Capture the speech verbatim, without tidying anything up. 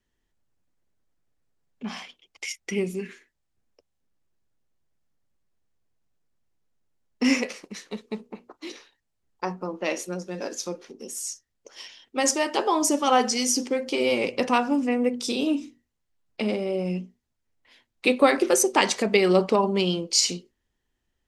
Ai, que tristeza. Acontece nas melhores famílias. Mas foi até bom você falar disso, porque eu tava vendo aqui. É... Que cor que você tá de cabelo atualmente?